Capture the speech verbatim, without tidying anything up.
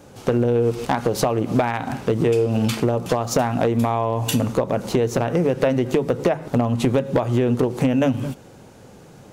từ lơ à cửa sau lì ba để dương lơ to sang ấy màu mình có bật chia sẻ về tên thì chụp bật nòng chỉ vật bỏ dương cục kia nâng